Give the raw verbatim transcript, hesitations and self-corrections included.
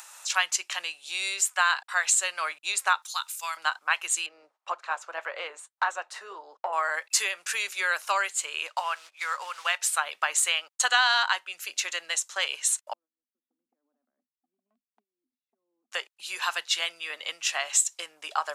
trying to kind of use that person or use that platform, that magazine, podcast, whatever it is, as a tool or to improve your authority on your own website by saying, ta-da, I've been featured in this place. That you have a genuine interest in the other